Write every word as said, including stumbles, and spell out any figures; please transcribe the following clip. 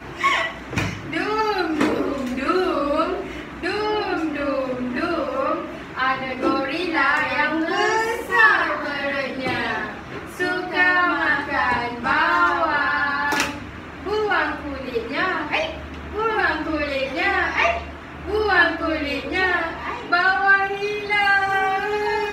Dum dum dum, dum dum dum. Ada gorila yang besar perutnya, suka makan bawang. Buang kulitnya, eh, buang kulitnya, eh, buang kulitnya.